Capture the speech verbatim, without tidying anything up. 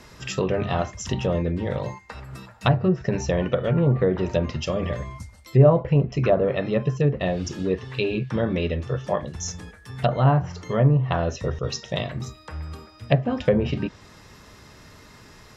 Children asks to join the mural. Aiko is concerned, but Remy encourages them to join her. They all paint together, and the episode ends with a Mermaiden performance. At last, Remy has her first fans. I felt Remy should be